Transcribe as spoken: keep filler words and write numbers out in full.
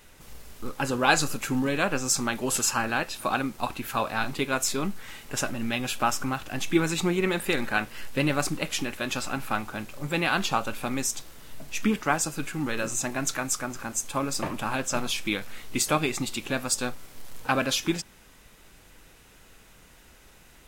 Also Rise of the Tomb Raider, das ist so mein großes Highlight, vor allem auch die V R-Integration. Das hat mir eine Menge Spaß gemacht. Ein Spiel, was ich nur jedem empfehlen kann, wenn ihr was mit Action-Adventures anfangen könnt. Und wenn ihr Uncharted vermisst, spielt Rise of the Tomb Raider. Das ist ein ganz, ganz, ganz, ganz tolles und unterhaltsames Spiel. Die Story ist nicht die cleverste, aber das Spiel ist